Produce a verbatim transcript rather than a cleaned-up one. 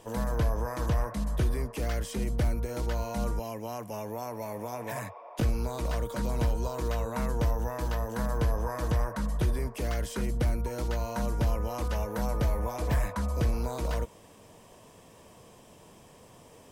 Var var var var. Dedim ki her şey bende var. Var var var var var var var. Onlar arkadan avlarlar. Var var var var var var var var. Dedim ki her şey bende var. Var var var var var var var. Onlar ar